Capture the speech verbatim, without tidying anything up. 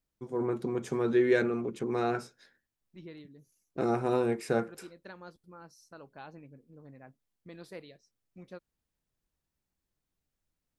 Un formato mucho más liviano, mucho más... digerible. Ajá, Pero exacto. tiene tramas más alocadas en, en lo general, menos serias. Muchas